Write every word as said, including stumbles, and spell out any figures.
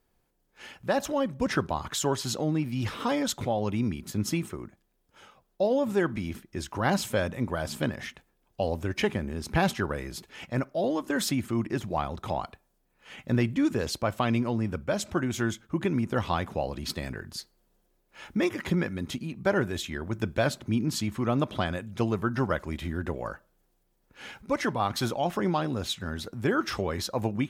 That's why ButcherBox sources only the highest quality meats and seafood. All of their beef is grass-fed and grass-finished. All of their chicken is pasture-raised, and all of their seafood is wild-caught. And they do this by finding only the best producers who can meet their high-quality standards. Make a commitment to eat better this year with the best meat and seafood on the planet delivered directly to your door. ButcherBox is offering my listeners their choice of a weekly